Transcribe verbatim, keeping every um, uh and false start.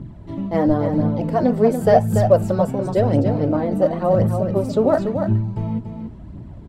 And um, it kind of resets what the muscle's doing, reminds it how it's supposed to work.